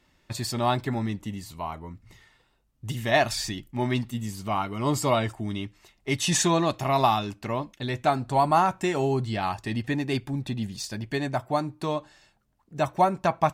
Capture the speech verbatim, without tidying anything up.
ci sono anche momenti di svago. Diversi momenti di svago, non solo alcuni. E ci sono, tra l'altro, le tanto amate o odiate, dipende dai punti di vista, dipende da quanto... da quanta